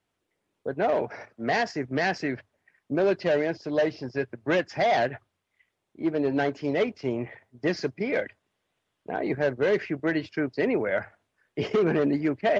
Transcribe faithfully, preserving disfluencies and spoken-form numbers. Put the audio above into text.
But no, massive, massive military installations that the Brits had, even in nineteen eighteen, disappeared. Now you have very few British troops anywhere, even in the U K.